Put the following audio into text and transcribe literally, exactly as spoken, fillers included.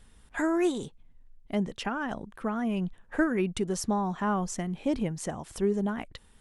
"Hurry!" And the child, crying, hurried to the small house and hid himself through the night.